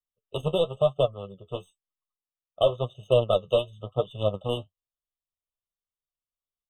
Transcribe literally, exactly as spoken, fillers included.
it's a bit of a tough one really, because I was obviously saying about the dangers of approaching other people.